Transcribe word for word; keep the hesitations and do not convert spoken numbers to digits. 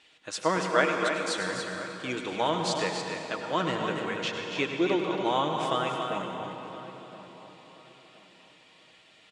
As far as writing was concerned, he used a long stick, at one end of which he had whittled a long, fine point.